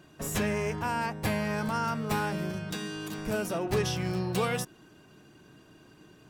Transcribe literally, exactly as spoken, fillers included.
Say I am, I'm lying, 'cause I wish you were.